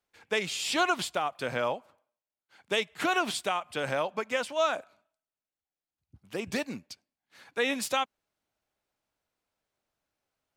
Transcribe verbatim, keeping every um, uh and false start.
They should have stopped to help. They could have stopped to help, but guess what? They didn't. They didn't stop.